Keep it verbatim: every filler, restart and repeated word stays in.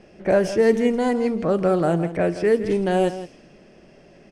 Kasih jinan impodolan kasih jinan.